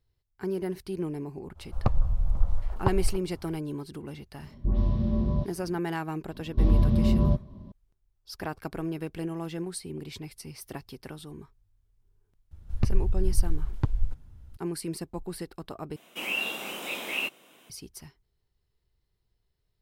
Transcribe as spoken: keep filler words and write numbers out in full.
Ani den v týdnu nemohu určit. Ale myslím, že to není moc důležité. Nezaznamenávám, protože by mě to těšilo. Zkrátka pro mě vyplynulo, že musím, když nechci ztratit rozum. Jsem úplně sama. A musím se pokusit o to, aby... Měsíce.